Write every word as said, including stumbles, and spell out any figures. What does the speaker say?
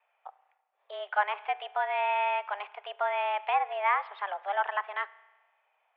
Y con este tipo de, con este tipo de pérdidas, o sea, los duelos relacionados